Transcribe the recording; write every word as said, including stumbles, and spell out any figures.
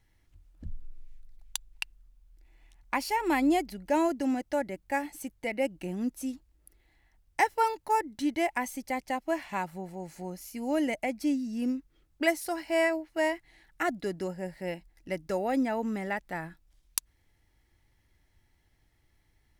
Ashama nye dugãwo dometɔ ɖeka si teɖe ge ŋuti. Eƒe ŋkɔ ɖi ɖe asitsatsa ƒe ha vovovo siwo le edzi yim kple sɔhɛwo ƒe adodohehe le dɔwɔnyawo me la ta.